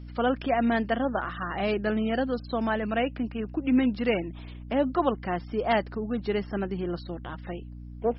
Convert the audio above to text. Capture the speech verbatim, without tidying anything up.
falalkii ammaan darrada ahaa ee dhalinyarada Soomaali Mareykanka ay ku dhiman jireen ee gobolkaasi aadka uga jiray sanadihii la soo dhaafay.